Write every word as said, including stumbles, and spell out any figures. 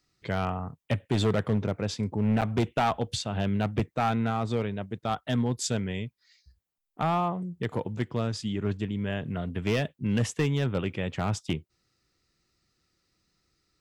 epizoda kontrapresinku nabitá obsahem, nabitá názory, nabitá emocemi a jako obvykle si ji rozdělíme na dvě nestejně veliké části.